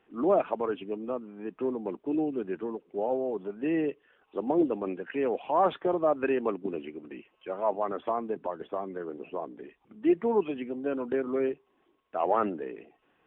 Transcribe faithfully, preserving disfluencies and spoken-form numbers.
لوی خبره چې کوم دا د ټولو ملکونو د ټولو قواو د دې زمونږ د منطقې او خاص کر دا درې ملکونه چې کوم دي چې هغه افغانستان دی، پاکستان دی، هندوستان دی، دې ټولو ته چې کوم دی نو ډېر لوی تاوان دی.